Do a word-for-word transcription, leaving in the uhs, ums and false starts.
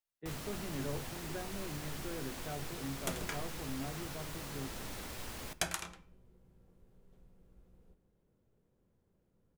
Esto generó un gran movimiento de rechazo encabezado por Mario Vargas Llosa.